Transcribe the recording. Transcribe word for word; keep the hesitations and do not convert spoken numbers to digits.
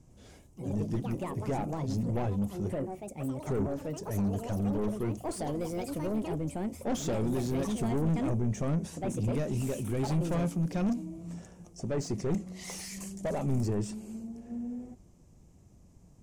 The, the, the, the gap isn't wide enough for the crew aiming the cannon ball through. Also, there's an extra rolling Albion Triumph. Also, there's an extra rolling Albion Triumph. So you can get you can get grazing fire from the cannon. So basically, what that means is